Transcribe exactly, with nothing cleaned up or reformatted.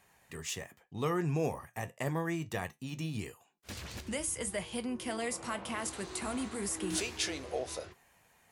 Learn more at emory dot e d u. This is the Hidden Killers podcast with Tony Bruschi, featuring author